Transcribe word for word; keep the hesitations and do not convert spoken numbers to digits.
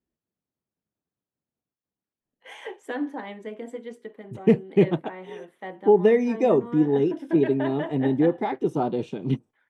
Sometimes, I guess it just depends on if I have fed them Well, on there you time or go. Be not. late feeding them and then do a practice audition.